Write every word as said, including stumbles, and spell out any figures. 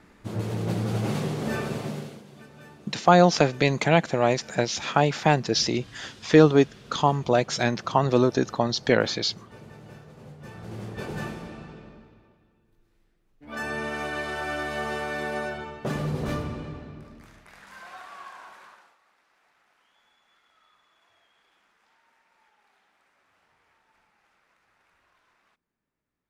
The files have been characterized as high fantasy, filled with complex and convoluted conspiracies.